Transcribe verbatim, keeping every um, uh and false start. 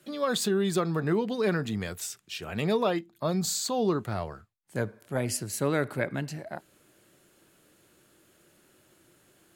continue our series on renewable energy myths, shining a light on solar power. The price of solar equipment